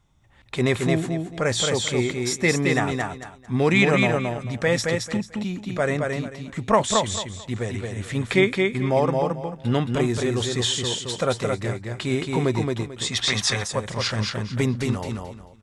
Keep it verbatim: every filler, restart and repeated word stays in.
che ne fu pressoché sterminata. Morirono di peste tutti i parenti più prossimi di Pericles, finché il morbo non prese lo stesso stratega che, come detto, si spense nel quattrocentoventinove.